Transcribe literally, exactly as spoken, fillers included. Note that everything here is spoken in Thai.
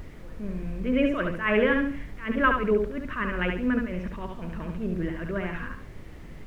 จริงๆสนใจเรื่องการที่เราไปดูพืชพันธุ์อะไรที่มันเป็นเฉพาะของท้องถิ่นอยู่แล้วด้วยอะค่ะ